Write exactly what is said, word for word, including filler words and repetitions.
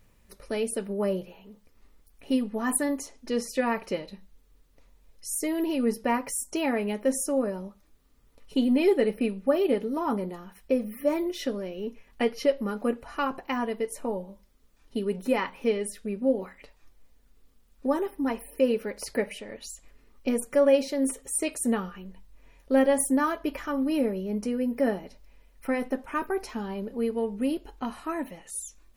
place of waiting. He wasn't distracted. Soon he was back staring at the soil. He knew that if he waited long enough, eventually a chipmunk would pop out of its hole. He would get his reward. One of my favorite scriptures is Galatians six nine. Let us not become weary in doing good, for at the proper time we will reap a harvest